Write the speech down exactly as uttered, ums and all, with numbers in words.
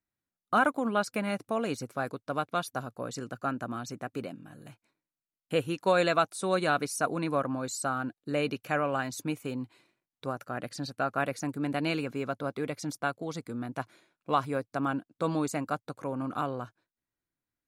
Arkun laskeneet poliisit vaikuttavat vastahakoisilta kantamaan sitä pidemmälle. He hikoilevat suojaavissa univormuissaan Lady Caroline Smithin tuhatkahdeksansataakahdeksankymmentäneljä - tuhatyhdeksänsataakuusikymmentä lahjoittaman tomuisen kattokruunun alla.